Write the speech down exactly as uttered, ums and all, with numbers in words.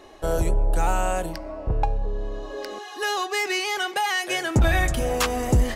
Girl, you got it. Little baby in a bag in a Birkin.